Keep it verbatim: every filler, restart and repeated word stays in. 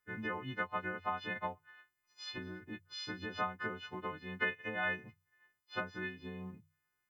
你留意的话，就会发现哦，其实世界上各处都已经被 A I 算是已经